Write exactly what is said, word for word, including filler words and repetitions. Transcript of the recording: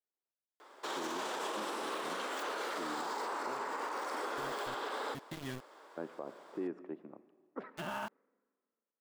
Kein Spaß. T ist Griechenland.